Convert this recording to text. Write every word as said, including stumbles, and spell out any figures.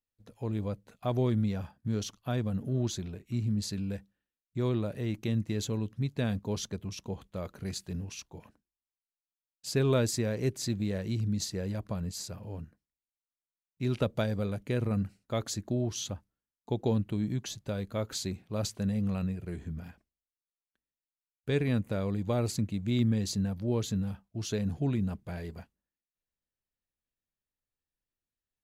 olivat avoimia myös aivan uusille ihmisille, joilla ei kenties ollut mitään kosketuskohtaa kristinuskoon. Sellaisia etsiviä ihmisiä Japanissa on. Iltapäivällä kerran kaksi kuussa kokoontui yksi tai kaksi lasten englannin ryhmää. Perjantai oli varsinkin viimeisinä vuosina usein hulinapäivä.